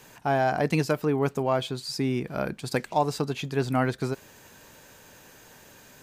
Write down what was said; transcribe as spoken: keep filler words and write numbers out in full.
uh, I think it's definitely worth the watch just to see uh, just like all the stuff that she did as an artist, because